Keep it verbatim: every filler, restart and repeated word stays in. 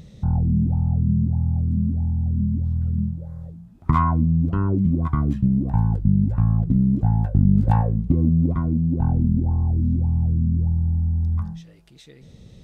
Shaky, shaky.